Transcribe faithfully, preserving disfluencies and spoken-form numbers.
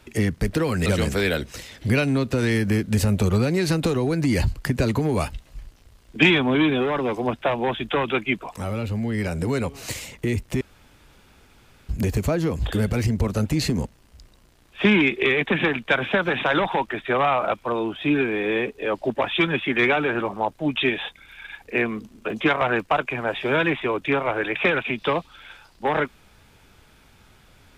eh, Petrone. Nación Federal. Gran nota de, de, de Santoro. Daniel Santoro, buen día. ¿Qué tal? ¿Cómo va? Bien, muy bien, Eduardo. ¿Cómo estás vos y todo tu equipo? Un abrazo muy grande. Bueno, este de este fallo, que me parece importantísimo. Sí, este es el tercer desalojo que se va a producir de eh, ocupaciones ilegales de los mapuches en, en tierras de parques nacionales o tierras del ejército. Vos